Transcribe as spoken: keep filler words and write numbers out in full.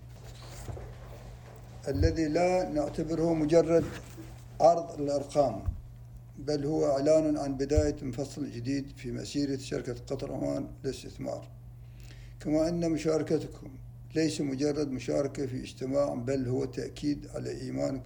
الذي لا نعتبره مجرد عرض الأرقام، بل هو إعلان عن بداية فصل جديد في مسيرة شركة قطر عمان للاستثمار. كما أن مشاركتكم ليس مجرد مشاركة في اجتماع، بل هو تأكيد على إيمانكم